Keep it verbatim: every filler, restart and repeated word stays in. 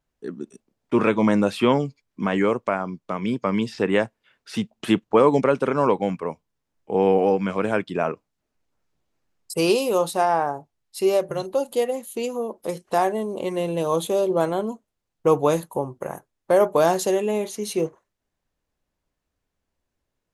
eh, tu recomendación mayor para pa mí, para mí sería, si, si puedo comprar el terreno, lo compro, o, o mejor es alquilarlo. Sí, o sea, si de pronto quieres fijo estar en, en el negocio del banano, lo puedes comprar, pero puedes hacer el ejercicio